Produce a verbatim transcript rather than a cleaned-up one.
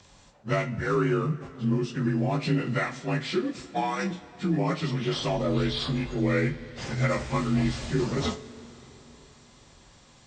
that barrier, as Moose can be watching it, that flank shouldn't find too much, as we just saw that Raze sneak away and head up underneath too. But it's just